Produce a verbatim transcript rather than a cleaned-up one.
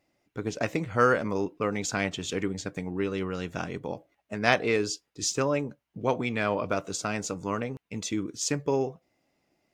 because I think her and the learning scientists are doing something really, really valuable. And that is distilling what we know about the science of learning into simple